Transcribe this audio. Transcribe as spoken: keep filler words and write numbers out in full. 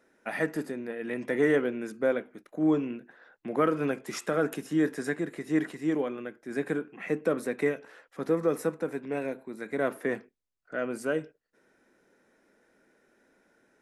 حتة إن الإنتاجية بالنسبة لك بتكون مجرد إنك تشتغل كتير، تذاكر كتير كتير، ولا إنك تذاكر حتة بذكاء فتفضل ثابتة في دماغك وتذاكرها بفهم؟ فاهم إزاي؟